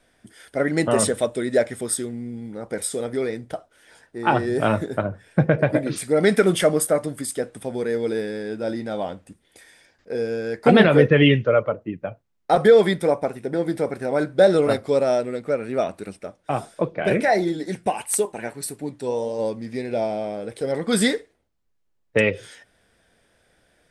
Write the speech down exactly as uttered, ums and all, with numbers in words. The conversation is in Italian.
Probabilmente si Ah, è fatto l'idea che fosse un- una persona violenta ah, e... ah, ah. e quindi sicuramente non ci ha mostrato un fischietto favorevole da lì in avanti. Eh, Almeno avete comunque, vinto la partita. abbiamo vinto la partita, abbiamo vinto la partita, ma il bello non è Ah, ancora, non è ancora arrivato in realtà. ah, ok. Perché il, il pazzo, perché a questo punto mi viene da, da chiamarlo così, Sì.